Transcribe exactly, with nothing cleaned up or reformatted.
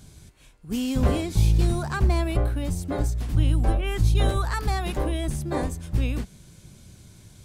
We wish you a Merry Christmas. We wish you a Merry Christmas. We